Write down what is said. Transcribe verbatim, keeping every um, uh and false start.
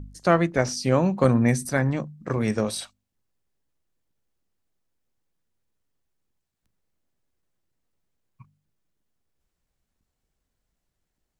tu habitación con un extraño ruidoso.